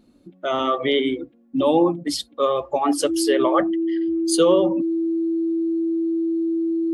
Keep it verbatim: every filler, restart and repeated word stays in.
uh, we know these uh, concepts a lot. So